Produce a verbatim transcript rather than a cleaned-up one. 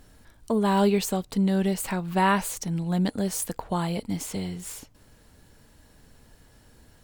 Allow yourself to notice how vast and limitless the quietness is.